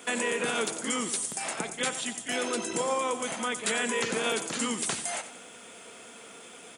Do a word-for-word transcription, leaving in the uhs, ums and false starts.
Canada Goose. I got you feeling bored with my Canada Goose.